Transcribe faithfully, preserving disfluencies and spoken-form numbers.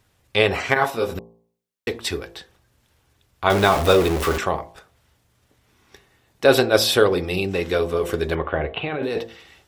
and half of them stick to it. I'm not voting for Trump. Doesn't necessarily mean they go vote for the Democratic candidate.